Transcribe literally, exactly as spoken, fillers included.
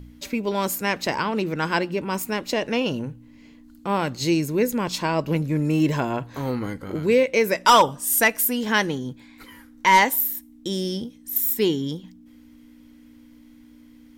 people on Snapchat. I don't even know how to get my Snapchat name. Oh, geez. Where's my child when you need her? Oh, my God. Where is it? Oh, Sexy Honey. S E C